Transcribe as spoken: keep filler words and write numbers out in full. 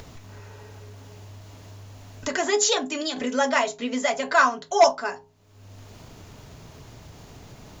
Так а зачем ты мне предлагаешь привязать аккаунт Okko?